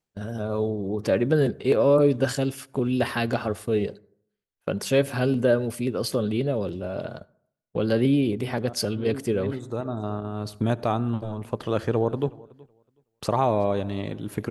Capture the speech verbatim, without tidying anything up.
آه، وتقريبا ال إيه آي دخل في كل حاجة حرفيا. فانت شايف هل ده مفيد اصلا لينا ولا ولا دي دي حاجات سلبية كتير اوي؟ لينوس ده انا سمعت عنه الفترة الأخيرة برضه. بصراحة يعني الفكرة